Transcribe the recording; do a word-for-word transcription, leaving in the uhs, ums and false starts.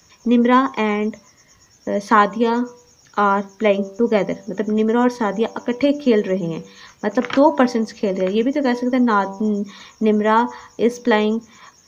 Nimra and Sadia are playing together, मतलब निम्रा और सादिया इकट्ठे खेल रहे हैं, मतलब दो पर्सन्स खेल रहे हैं। ये भी तो कह सकते हैं ना निम्रा इज़ प्लेइंग